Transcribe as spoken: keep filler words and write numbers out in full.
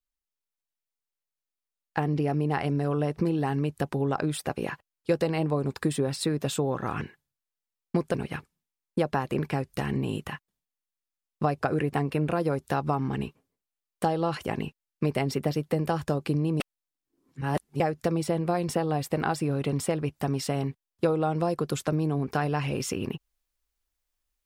Andy ja minä emme olleet millään mittapuulla ystäviä, joten en voinut kysyä syytä suoraan. Mutta noja, ja päätin käyttää niitä. Vaikka yritänkin rajoittaa vammani, tai lahjani, miten sitä sitten tahtookin nimi, käyttämisen vain sellaisten asioiden selvittämiseen, joilla on vaikutusta minuun tai läheisiini.